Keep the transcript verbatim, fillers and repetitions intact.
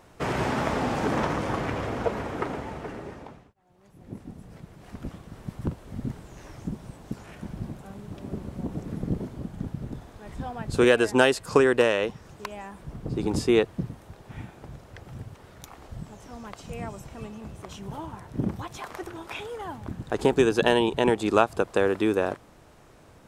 So we got this nice clear day. Yeah. So you can see it. I told my chair I was coming here. He says, "You are. Watch out for the volcano." I can't believe there's any energy left up there to do that.